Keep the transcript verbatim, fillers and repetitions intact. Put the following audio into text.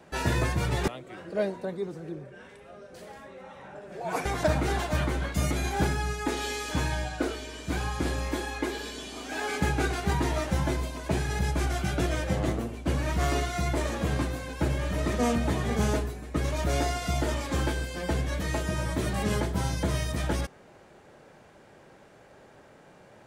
Tranquilo. Tranquilo, tranquilo.